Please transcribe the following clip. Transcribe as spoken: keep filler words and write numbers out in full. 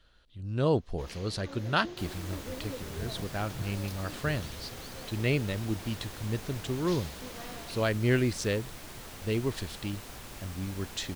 You know, Porthos, I could not give you no particulars without naming our friends. To name them would be to commit them to ruin. So I merely said they were fifty and we were two.